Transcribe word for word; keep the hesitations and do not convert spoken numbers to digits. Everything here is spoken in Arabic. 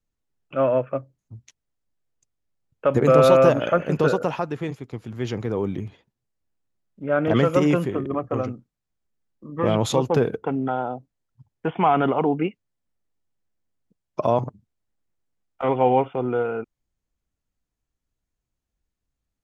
اه اه فاهم. طب طب انت وصلت آه، مش انت وصلت حاسس. لحد فين في في الفيجن كده؟ قول لي. يعني عملت شغال ايه في تنسز البروجكت؟ مثلا. يعني بروجكت مثلا وصلت. كان آه، تسمع عن الار او بي، اه. الغواصه اللي